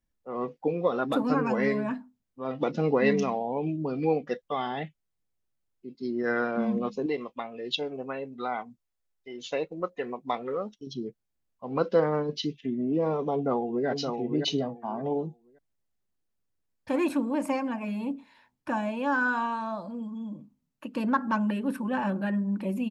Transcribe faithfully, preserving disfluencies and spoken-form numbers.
Ờ, cũng gọi là bạn Chúng thân là của người em. á. Vâng, bạn thân của Ừ. em nó mới mua một cái tòa ấy, thì, thì ờ, Ừ. nó sẽ để mặt bằng đấy cho em nếu mà em làm, thì sẽ không mất tiền mặt bằng nữa, thì chỉ còn mất ờ, chi phí ờ, ban đầu với cả chi phí duy trì hàng tháng thôi. Thế thì chú phải xem là cái cái ờ, cái cái mặt bằng đấy của chú là ở gần cái gì.